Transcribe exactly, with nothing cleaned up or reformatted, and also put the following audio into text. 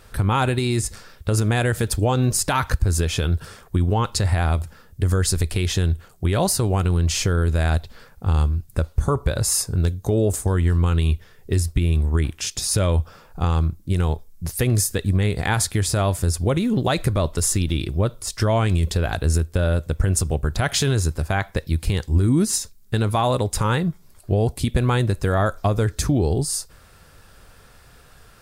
commodities. Doesn't matter if it's one stock position. We want to have diversification. We also want to ensure that um, the purpose and the goal for your money is being reached. So, um, you know, the things that you may ask yourself is, what do you like about the C D? What's drawing you to that? Is it the, the principal protection? Is it the fact that you can't lose in a volatile time? Well, keep in mind that there are other tools